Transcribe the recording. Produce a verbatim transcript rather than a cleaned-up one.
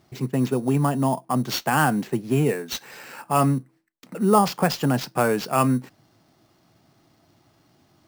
things that we might not understand for years. Um, last question, I suppose. Um,